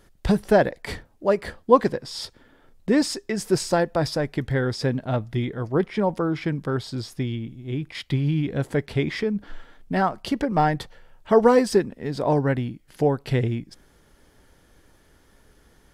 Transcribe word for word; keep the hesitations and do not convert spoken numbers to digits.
pathetic. Like, look at this. This is the side-by-side comparison of the original version versus the H D-ification. Now, keep in mind, Horizon is already four K